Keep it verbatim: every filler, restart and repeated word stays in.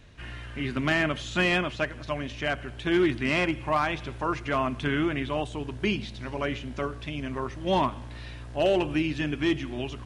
He's the man of sin of Second Thessalonians chapter two. He's the Antichrist of First John two. And he's also the beast in Revelation thirteen and verse one. All of these individuals,